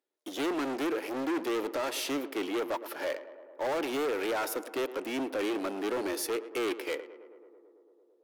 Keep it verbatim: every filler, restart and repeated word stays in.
یہ مندر ہندو دیوتا شیو کے لیے وقف ہے اور یہ ریاست کے قدیم ترین مندروں میں سے ایک ہے۔